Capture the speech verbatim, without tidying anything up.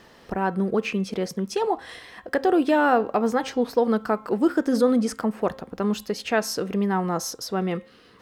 про одну очень интересную тему, которую я обозначила условно как выход из зоны дискомфорта, потому что сейчас времена у нас с вами